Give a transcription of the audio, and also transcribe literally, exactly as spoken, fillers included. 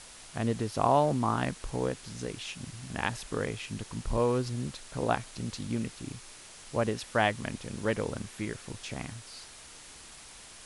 and it is all my poetization and aspiration to compose and to collect into unity what is fragment and riddle and fearful chance.